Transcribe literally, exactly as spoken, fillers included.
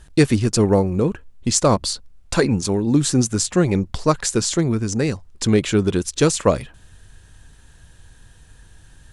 If he hits a wrong note, he stops, tightens or loosens the string and plucks the string with his nail to make sure that it's just right.